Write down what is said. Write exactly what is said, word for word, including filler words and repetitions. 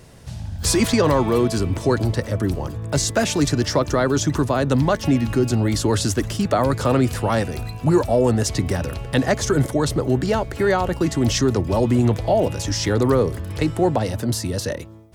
Safety on our roads is important to everyone, especially to the truck drivers who provide the much-needed goods and resources that keep our economy thriving. We're all in this together, and extra enforcement will be out periodically to ensure the well-being of all of us who share the road. Paid for by F M C S A.